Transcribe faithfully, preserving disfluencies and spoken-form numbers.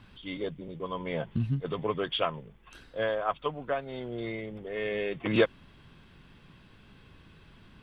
και για την οικονομία mm-hmm. για το πρώτο εξάμηνο. Ε, αυτό που κάνει ε, τη διαφορά